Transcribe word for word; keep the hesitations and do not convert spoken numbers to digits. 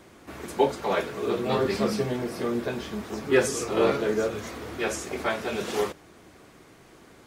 Xbox Collider. Now it's assuming it's your intention to yes, uh, work like that. Yes, if I intended to work.